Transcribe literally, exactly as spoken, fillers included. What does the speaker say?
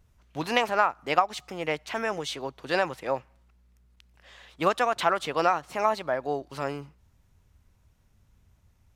모든 행사나 내가 하고 싶은 일에 참여해보시고 도전해보세요. 이것저것 자로 재거나 생각하지 말고 우선